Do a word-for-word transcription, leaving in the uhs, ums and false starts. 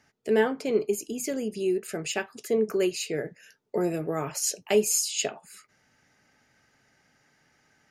The mountain is easily viewed from Shackleton Glacier or the Ross Ice Shelf.